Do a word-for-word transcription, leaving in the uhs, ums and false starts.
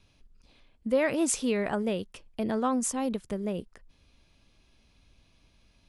There is here a lake, and alongside of the lake,